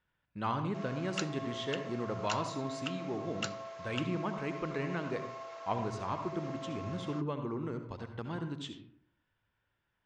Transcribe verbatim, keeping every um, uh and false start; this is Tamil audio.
நானே தனியாக செஞ்ச டிஷ்ஷை என்னோட பாஸும் சிஇஓவும் தைரியமாக ட்ரை பண்ணுறேன்னாங்க. அவங்க சாப்பிட்டு முடிச்சு என்ன சொல்லுவாங்களோன்னு பதட்டமாக இருந்துச்சு.